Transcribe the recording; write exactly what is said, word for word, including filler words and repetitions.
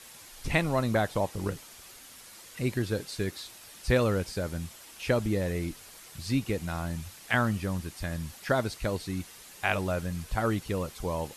ten running backs off the rip. Akers at six, Taylor at seven, Chubby at eight, Zeke at nine, Aaron Jones at ten, Travis Kelce at eleven, Tyreek Hill at twelve,